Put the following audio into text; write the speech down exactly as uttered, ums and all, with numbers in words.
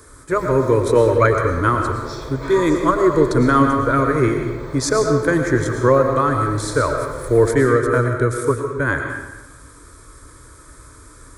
Jumbo goes all right when mounted, but being unable to mount without aid, he seldom ventures abroad by himself for fear of having to foot it back.